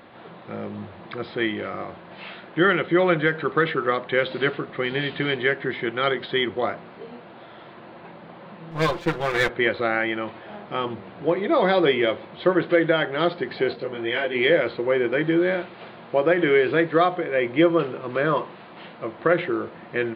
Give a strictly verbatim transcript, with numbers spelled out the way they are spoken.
Um, let's see. Uh, during the fuel injector pressure drop test, the difference between any two injectors should not exceed what? Well, it says one and a half P S I, you know. Um, well, you know how the uh, service bay diagnostic system and the I D S, the way that they do that? What they do is they drop it at a given amount of pressure, and